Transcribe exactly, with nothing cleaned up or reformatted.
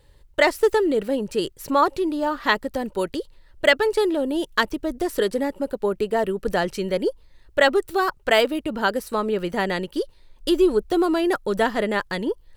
ప్రస్తుతం నిర్వహించే smart India hackathon పోటీ ప్రపంచంలోనే అతిపెద్ద సృజనాత్మక పోటీగా రూపుదాల్చిందని, ప్రభుత్వ, ప్రైవేటు భాగస్వామ్య విధానానికి ఇది ఉత్తమమైన ఉదాహరణ అని